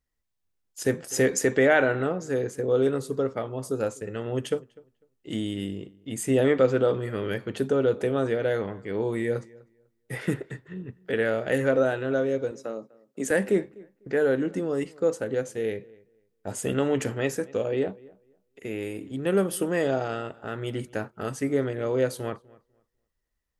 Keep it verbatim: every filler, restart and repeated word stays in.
Se, se, se pegaron, ¿no? Se, se volvieron súper famosos hace no mucho. Y, y sí, a mí me pasó lo mismo. Me escuché todos los temas y ahora como que, uy, Dios. Pero es verdad, no lo había pensado. Y sabes que, claro, el último disco salió hace, hace no muchos meses todavía. Eh, y no lo sumé a, a mi lista, así que me lo voy a sumar.